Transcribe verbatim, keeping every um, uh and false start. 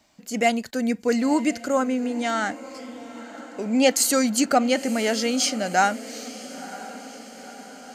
Тебя никто не полюбит, кроме меня. Нет, все, иди ко мне, ты моя женщина, да?